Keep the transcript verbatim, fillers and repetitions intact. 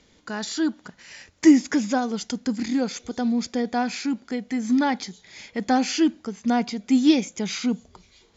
Ошибка. Ты сказала, что ты врешь, потому что это ошибка, и ты значит, это ошибка, значит, и есть ошибка.